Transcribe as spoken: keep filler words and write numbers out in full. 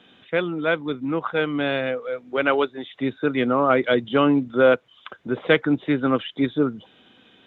fell in love with Nuchem uh, when I was in Shtisel. You know, I, I joined the, the second season of Shtisel